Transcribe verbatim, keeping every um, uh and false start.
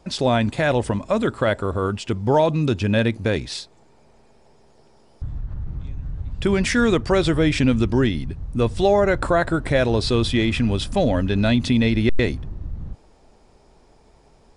line cattle from other cracker herds to broaden the genetic base. To ensure the preservation of the breed, the Florida Cracker Cattle Association was formed in nineteen eighty-eight.